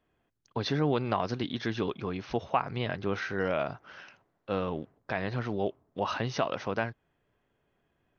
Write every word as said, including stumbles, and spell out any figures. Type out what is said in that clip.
我其实我脑子里一直有有一幅画面，就是呃，感觉像是我我很小的时候，但是